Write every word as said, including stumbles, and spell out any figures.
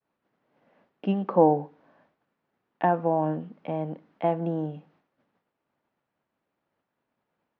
Gingko, Enervon and Avene